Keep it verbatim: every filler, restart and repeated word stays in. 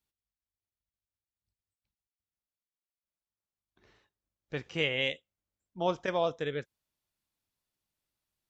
Perché molte volte le persone